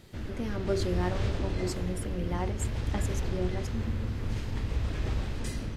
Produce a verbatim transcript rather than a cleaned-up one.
Ambos llegaron a conclusiones similares: las espiorras no.